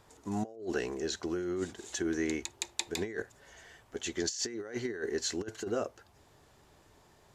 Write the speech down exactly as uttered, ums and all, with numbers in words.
molding is glued to the veneer. But you can see right here, it's lifted up.